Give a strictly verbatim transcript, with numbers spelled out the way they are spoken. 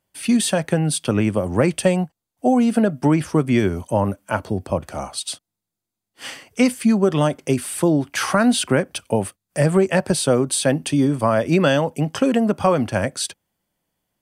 a few seconds to leave a rating or even a brief review on Apple Podcasts. If you would like a full transcript of every episode sent to you via email, including the poem text,